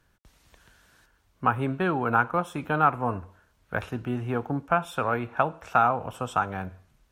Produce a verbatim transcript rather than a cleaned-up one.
Mae hi'n byw yn agos i Gaernarfon, felly bydd hi o gwmpas rhoi help llaw os oes angen.